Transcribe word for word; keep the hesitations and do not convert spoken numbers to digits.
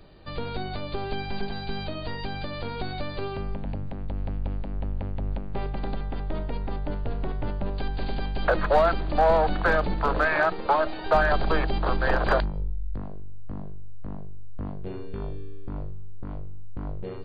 That's one small step for man, one giant leap for mankind.